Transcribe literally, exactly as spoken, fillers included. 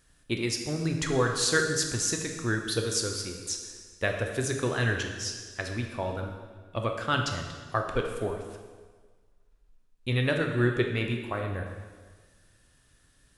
It is only towards certain specific groups of associates that the physical energies, as we call them, of a content are put forth. In another group it may be quite inert.